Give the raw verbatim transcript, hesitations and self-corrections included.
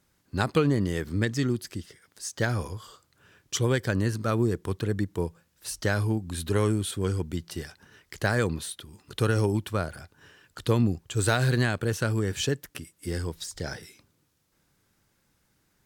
Naplnenie v medziľudských vzťahoch človeka nezbavuje potreby po vzťahu k zdroju svojho bytia, k tajomstvu, ktoré ho utvára, k tomu, čo zahŕňa a presahuje všetky jeho vzťahy.